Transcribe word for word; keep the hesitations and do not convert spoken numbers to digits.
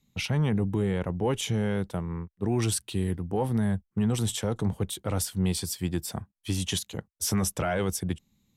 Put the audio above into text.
Отношения любые, рабочие, там, дружеские, любовные. Мне нужно с человеком хоть раз в месяц видеться физически, сонастраиваться или